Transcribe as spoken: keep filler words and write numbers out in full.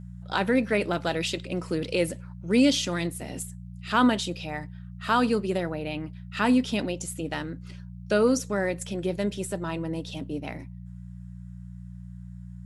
Every great love letter should include is reassurances, how much you care, how you'll be there waiting, how you can't wait to see them. Those words can give them peace of mind when they can't be there.